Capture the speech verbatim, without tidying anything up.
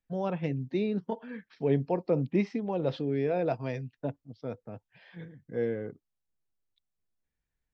argentino fue importantísimo en la subida de las ventas. O sea, está, eh,